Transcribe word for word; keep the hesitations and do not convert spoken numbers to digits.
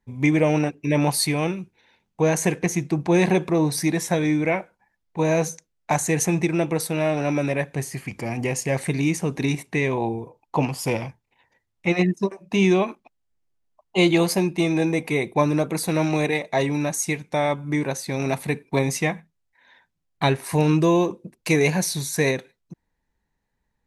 vibra una, una emoción, puede hacer que si tú puedes reproducir esa vibra, puedas hacer sentir a una persona de una manera específica, ya sea feliz o triste o como sea. En ese sentido, ellos entienden de que cuando una persona muere hay una cierta vibración, una frecuencia al fondo que deja su ser.